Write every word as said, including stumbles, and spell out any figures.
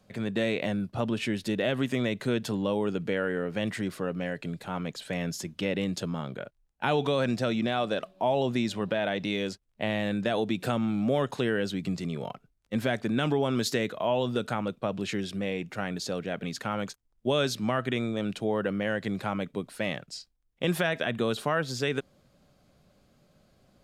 in the day, and publishers did everything they could to lower the barrier of entry for American comics fans to get into manga. I will go ahead and tell you now that all of these were bad ideas, and that will become more clear as we continue on. In fact, the number one mistake all of the comic publishers made trying to sell Japanese comics was marketing them toward American comic book fans. In fact, I'd go as far as to say that